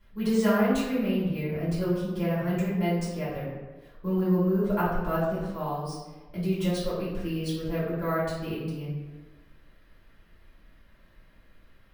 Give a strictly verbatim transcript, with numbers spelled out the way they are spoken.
We design to remain here until we can get a hundred men together, when we will move up above the falls and do just what we please without regard to the Indian.